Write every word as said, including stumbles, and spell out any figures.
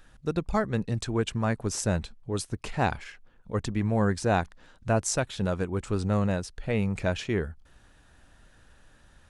The department into which Mike was sent was the cash, or to be more exact, that section of it which was known as paying cashier.